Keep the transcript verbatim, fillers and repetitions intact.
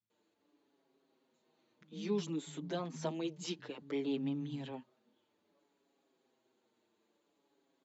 Южный Судан — самое дикое племя мира.